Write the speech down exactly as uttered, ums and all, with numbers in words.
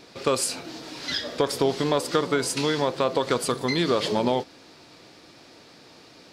Tas toks taupimas kartais nuima tą tokią atsakomybę, aš manau.